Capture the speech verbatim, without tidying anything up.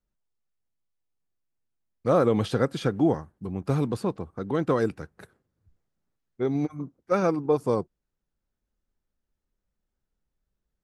لا، لو ما اشتغلتش هتجوع بمنتهى البساطه، هتجوع انت وعيلتك. بمنتهى البساطه.